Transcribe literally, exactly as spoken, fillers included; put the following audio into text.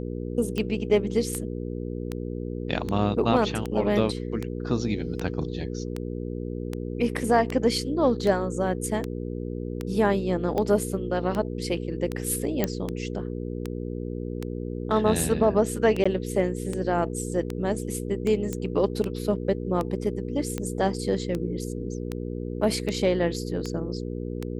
Kız gibi gidebilirsin. Ya ama Çok ne yapacaksın? mantıklı Orada bence. full kız gibi mi takılacaksın? Bir kız arkadaşın da olacaksın zaten. Yan yana odasında rahat bir şekilde kızsın ya sonuçta. Anası He, babası da gelip seni sizi rahatsız etmez. İstediğiniz gibi oturup sohbet muhabbet edebilirsiniz. Ders çalışabilirsiniz. Başka şeyler istiyorsanız.